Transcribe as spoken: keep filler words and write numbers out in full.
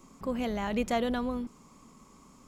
กูเห็นแล้วดีใจด้วยนะมึง